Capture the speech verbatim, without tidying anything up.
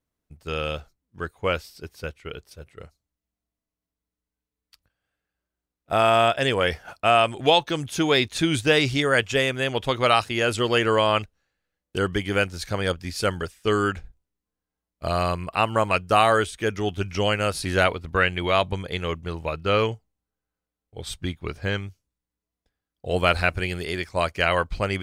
the requests, et cetera, et cetera. Uh, anyway, um, welcome to a Tuesday here at J M N. We'll talk about Achiezer later on. Their big event is coming up December third. Um, Amram Adar is scheduled to join us. He's out with a brand new album, Einod Milvado. We'll speak with him. All that happening in the eight o'clock hour. Plenty